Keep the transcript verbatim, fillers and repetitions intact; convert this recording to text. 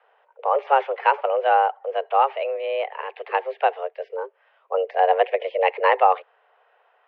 Bei uns war es schon krass, weil unser, unser Dorf irgendwie äh, total fußballverrückt ist, ne? Und äh, da wird wirklich in der Kneipe auch